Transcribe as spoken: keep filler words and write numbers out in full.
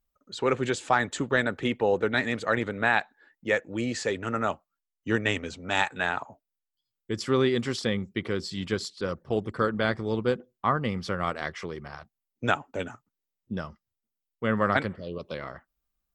So what if we just find two random people, their names aren't even Matt, yet we say, no, no, no, your name is Matt now. It's really interesting because you just uh, pulled the curtain back a little bit. Our names are not actually Matt. No, they're not. No. We're, we're not going to tell you what they are.